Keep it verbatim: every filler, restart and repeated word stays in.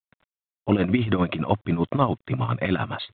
Olen vihdoinkin oppinut nauttimaan elämästä.